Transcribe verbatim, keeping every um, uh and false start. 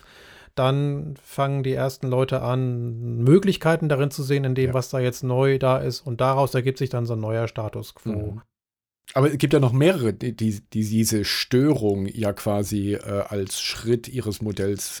Dann fangen die ersten Leute an, Möglichkeiten darin zu sehen, in dem, ja. was da jetzt neu da ist. Und daraus ergibt sich dann so ein neuer Status quo. Mhm. Aber es gibt ja noch mehrere, die, die diese Störung ja quasi äh, als Schritt ihres Modells